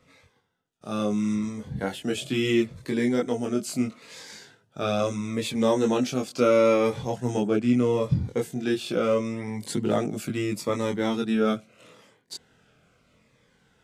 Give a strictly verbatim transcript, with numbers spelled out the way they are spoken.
Ähm, ja, ich möchte die Gelegenheit nochmal nutzen, ähm, mich im Namen der Mannschaft äh, auch nochmal bei Dino öffentlich ähm, zu bedanken für die zweieinhalb Jahre, die wir